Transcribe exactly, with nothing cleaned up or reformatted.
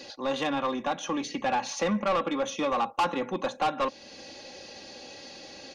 la Generalitat sol·licitarà sempre la privació de la pàtria potestat del